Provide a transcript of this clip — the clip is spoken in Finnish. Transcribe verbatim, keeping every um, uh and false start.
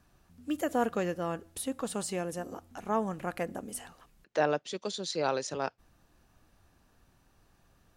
Mitä tarkoitetaan psykososiaalisella rauhan rakentamisella? Tällä psykososiaalisella